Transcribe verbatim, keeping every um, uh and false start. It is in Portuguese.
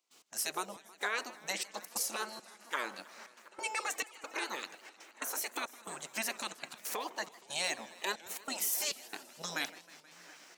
Você vai no mercado, deixa todo funcionando no mercado. Ninguém mais tem que comprar nada. Essa situação de crise econômica, falta de dinheiro, ela influencia no mercado.